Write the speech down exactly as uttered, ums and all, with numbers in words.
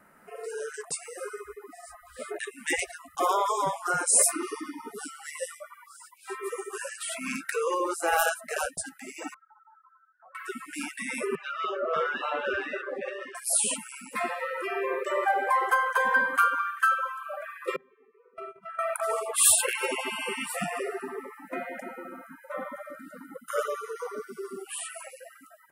and make all my souvenirs. Where she goes, I've got to be. The meaning of my life is she. She. Oh, she.